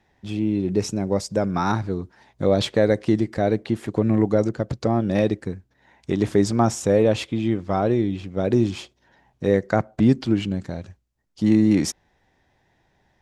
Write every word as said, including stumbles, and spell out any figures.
de, desse negócio da Marvel. Eu acho que era aquele cara que ficou no lugar do Capitão América. Ele fez uma série, acho que de vários, vários é, capítulos, né, cara? Que